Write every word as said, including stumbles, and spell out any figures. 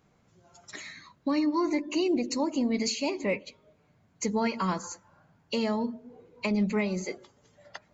"Why will the king be talking with a shepherd?" the boy asked, ill, and embraced it.